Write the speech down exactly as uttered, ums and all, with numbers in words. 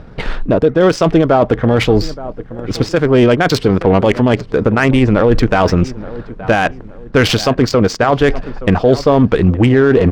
No, there, there was something about the commercials, about the commercials specifically, like not just from the Pokemon, but like from like the, the nineties and the early two thousands, that there's just something so nostalgic and wholesome, but and weird and